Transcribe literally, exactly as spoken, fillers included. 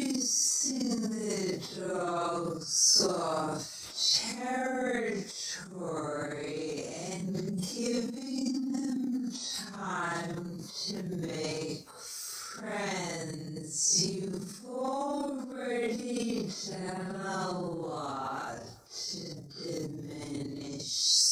in the dog's soft territory and giving them time to make friends. You've already done a lot to diminish